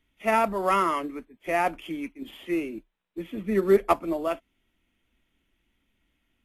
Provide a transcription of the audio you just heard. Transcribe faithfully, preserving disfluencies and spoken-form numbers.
tab around with the tab key, you can see this is the up in the left